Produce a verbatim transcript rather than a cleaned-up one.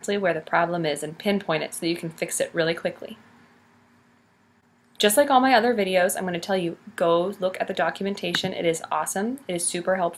where the problem is and pinpoint it so you can fix it really quickly. Just like all my other videos, I'm going to tell you, go look at the documentation. It is awesome. It is super helpful.